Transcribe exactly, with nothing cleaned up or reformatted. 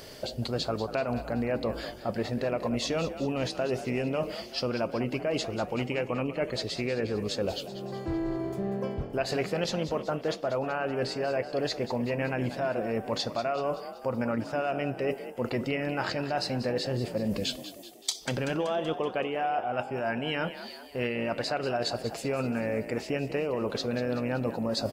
Entonces, al votar a un candidato a presidente de la Comisión, uno está decidiendo sobre la política y sobre la política económica que se sigue desde Bruselas. Las elecciones son importantes para una diversidad de actores que conviene analizar eh, por separado, pormenorizadamente, porque tienen agendas e intereses diferentes. En primer lugar, yo colocaría a la ciudadanía, eh, a pesar de la desafección eh, creciente o lo que se viene denominando como desafección